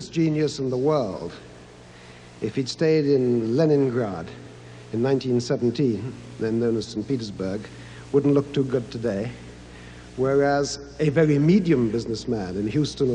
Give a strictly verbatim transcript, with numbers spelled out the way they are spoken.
genius in the world, if he'd stayed in Leningrad in nineteen seventeen, then known as Saint Petersburg, wouldn't look too good today. Whereas a very medium businessman in Houston